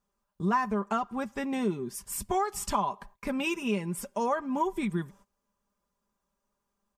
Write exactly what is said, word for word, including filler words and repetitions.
Lather up with the news, sports talk, comedians, or movie reviews.